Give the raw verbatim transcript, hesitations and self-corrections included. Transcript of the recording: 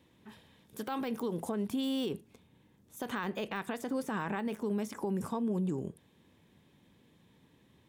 จะต้องเป็นกลุ่มคนที่สถานเอกอัครราชทูตสหรัฐในกรุงเม็กซิโกมีข้อมูลอยู่